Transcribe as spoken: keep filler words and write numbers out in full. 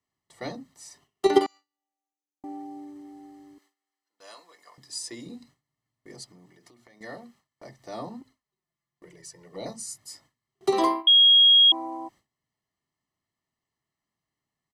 frets. Then we're going to C. We just move little finger back down, releasing the rest.